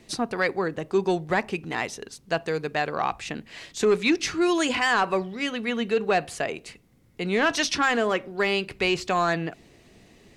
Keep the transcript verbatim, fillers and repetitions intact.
it's not the right word, that Google recognizes that they're the better option. So if you truly have a really, really good website, and you're not just trying to like rank based on